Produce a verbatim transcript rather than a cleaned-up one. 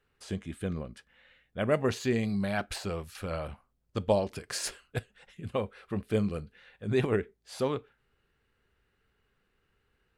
Helsinki, Finland. And I remember seeing maps of uh, the Baltics, you know, from Finland, and they were so